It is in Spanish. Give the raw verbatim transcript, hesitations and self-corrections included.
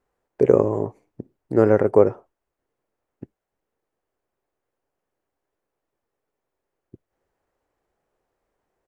pero no lo recuerdo.